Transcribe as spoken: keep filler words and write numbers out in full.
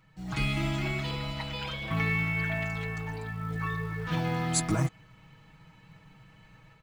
Splash.